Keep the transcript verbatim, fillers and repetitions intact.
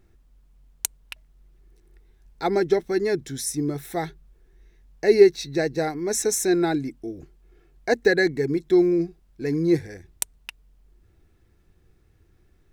Amedzɔƒe nye du si me fa eye tsidzadza mesesẽna li o. Ete ɖe gemito ŋu le anyiehe.